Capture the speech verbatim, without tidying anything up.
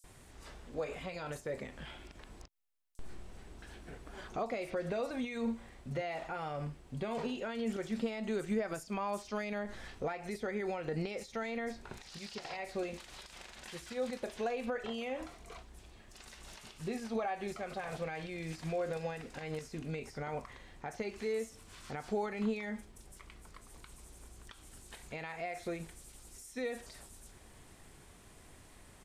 Wait, hang on a second. Okay, for those of you that um, don't eat onions, what you can do, if you have a small strainer like this right here, one of the net strainers, you can actually, to still get the flavor in, this is what I do sometimes when I use more than one onion soup mix. When I, want, I take this and I pour it in here, and I actually sift